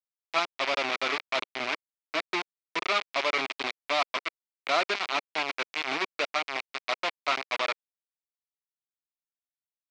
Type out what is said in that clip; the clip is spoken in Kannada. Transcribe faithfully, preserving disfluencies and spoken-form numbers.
ಅವರ ಮಗಳು ಫಾತಿಮಾ ಮತ್ತು ಖುರ್ರಂ ಅವರೊಂದಿಗೆ ರಾಜನ ಆಸ್ಥಾನದಲ್ಲಿ ನೂರ್ ಜಹಾನ್ ಮತ್ತು ಅಸಫ್ ಖಾನ್ ಅವರ